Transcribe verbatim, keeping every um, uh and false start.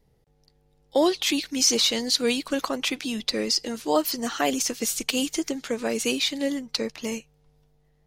All three musicians were equal contributors, involved in a highly sophisticated improvisational interplay.